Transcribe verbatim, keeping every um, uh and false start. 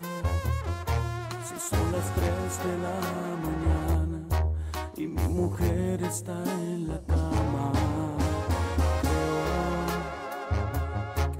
Si son las tres de la mañana y mi mujer está en la cama, creo